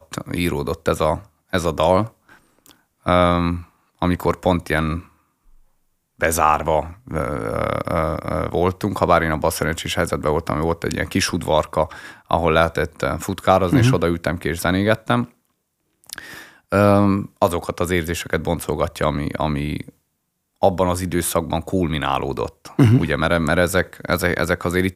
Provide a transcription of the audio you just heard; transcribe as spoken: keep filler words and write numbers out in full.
íródott ez a, ez a dal, amikor pont ilyen bezárva voltunk, ha bár én abban a szerencsés helyzetben voltam, hogy volt egy ilyen kis udvarka, ahol lehetett futkározni, uh-huh. és odaültem ki és zenégettem. Azokat az érzéseket boncolgatja, ami, ami abban az időszakban kulminálódott. Uh-huh. Ugye, mert, mert ezek, ezek, ezek azért itt